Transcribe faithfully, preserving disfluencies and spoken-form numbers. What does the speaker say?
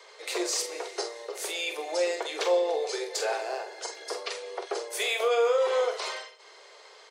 Kiss me, fever when you hold me tight. Fever.